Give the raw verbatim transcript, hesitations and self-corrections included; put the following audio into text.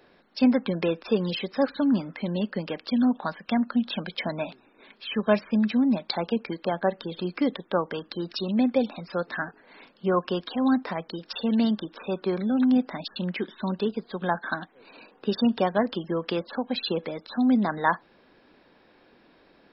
Chenda Dumbe Tsing Shu Tsak Sumning Pime Gungep General Council Camp Kun Chimbuchone, Sugar Simjune Tage Gugagar Ki Rigu to Tobe Ki Ji Mebel Hensota, Yoke Kewan Taki Chemengi Tsedu Lunge Tan Shimju Sonde Ki Zuglakan, Tishin Gagar Ki Yoke Tsoko Shebe Tsongmin Namla.